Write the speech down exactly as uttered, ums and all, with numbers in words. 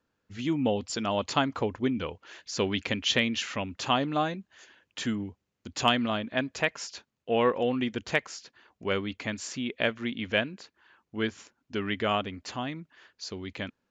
view modes in our timecode window. So we can change from timeline to the timeline and text, or only the text, where we can see every event with the regarding time. So we can